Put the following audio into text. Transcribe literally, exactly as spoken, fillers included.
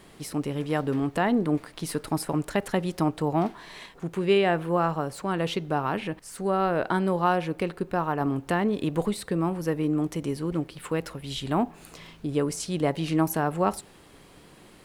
qui sont des rivières de montagne, donc qui se transforment très très vite en torrents. Vous pouvez avoir soit un lâcher de barrage, soit un orage quelque part à la montagne, et brusquement vous avez une montée des eaux, donc il faut être vigilant. Il y a aussi la vigilance à avoir